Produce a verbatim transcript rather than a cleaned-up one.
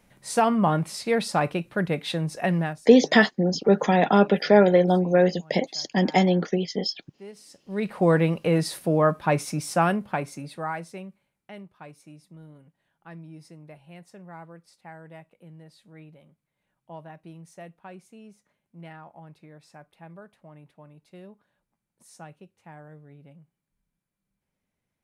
Some months your psychic predictions and messages. These patterns require arbitrarily long rows of pits and N increases. This recording is for Pisces Sun, Pisces Rising, and Pisces Moon. I'm using the Hanson Roberts Tarot deck in this reading. All that being said, Pisces, now onto your September twenty twenty-two Psychic Tarot reading.